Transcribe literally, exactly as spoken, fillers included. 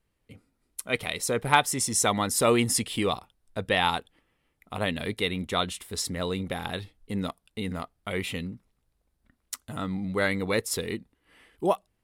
Okay, so perhaps this is someone so insecure about, I don't know, getting judged for smelling bad in the in the ocean, um, wearing a wetsuit. What